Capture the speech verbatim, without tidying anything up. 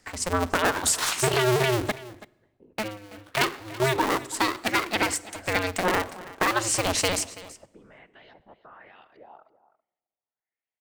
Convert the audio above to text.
se no lo pagamos suficientemente. Bueno, o sea, era, era estúpidamente barato. No sé si lo sé.